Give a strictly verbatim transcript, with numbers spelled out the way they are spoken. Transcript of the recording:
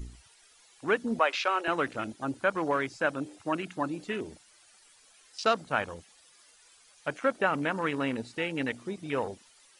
Written by Sean Ellerton on February seventh, twenty twenty-two. Subtitle: A trip down memory lane of staying in a creepy old